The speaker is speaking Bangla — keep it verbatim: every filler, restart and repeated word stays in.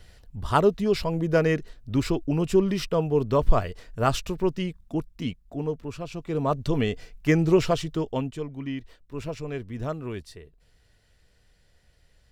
ভারতীয় সংবিধানের দুশো ঊনচল্লিশ নম্বর দফায় রাষ্ট্রপতি কর্তৃক কোনও প্রশাসকের মাধ্যমে কেন্দ্রশাসিত অঞ্চলগুলির প্রশাসনের বিধান রয়েছে।